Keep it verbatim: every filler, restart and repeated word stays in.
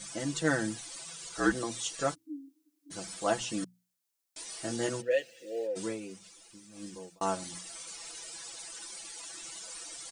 and turned. Cardinal struck with a flashing, and then red oil raved his rainbow bottom.